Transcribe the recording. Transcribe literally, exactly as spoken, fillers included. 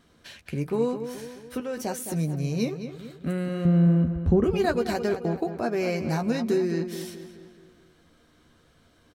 그리고 블루자스민님, 음, 보름이라고 다들 오곡밥에 나물들